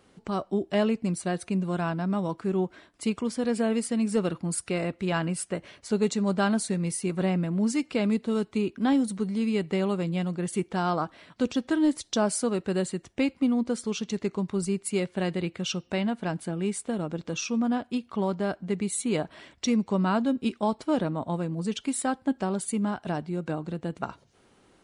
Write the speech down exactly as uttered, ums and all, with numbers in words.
Pa u elitnim svetskim dvoranama u okviru ciklusa rezervisanih za vrhunske pijaniste. Stoga ćemo danas u emisiji Vreme muzike emitovati najuzbudljivije delove njenog resitala. Do četrnaest časova i pedeset pet minuta slušat ćete kompozicije Frederika Chopina, Franza Liszta, Roberta Schumana i Claude'a Debussya, čijim komadom i otvaramo ovaj muzički sat na talasima Radio Beograda dva.